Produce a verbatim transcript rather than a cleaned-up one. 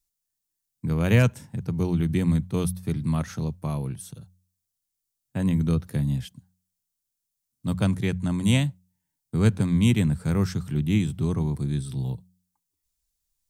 Говорят, это был любимый тост фельдмаршала Паульса. Анекдот, конечно. Но конкретно мне в этом мире на хороших людей здорово повезло.